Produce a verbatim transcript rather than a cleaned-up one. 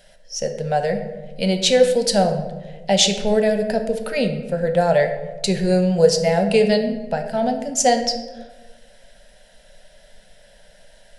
said the mother, in a cheerful tone, as she poured out a cup of cream for her daughter, to whom was now given, by common consent,